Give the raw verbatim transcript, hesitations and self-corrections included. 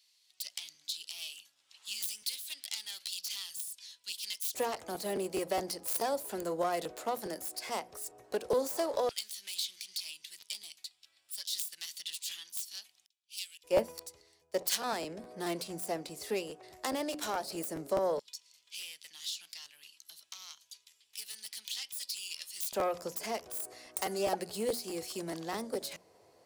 to N G A. Using different N L P tests, we can extract not only the event itself from the wider provenance text, but also all information contained within it, such as the method of transfer, here gift, the time, nineteen seventy-three, and any parties involved, here the National Gallery of Art. Given the complexity of historical texts and the ambiguity of human language,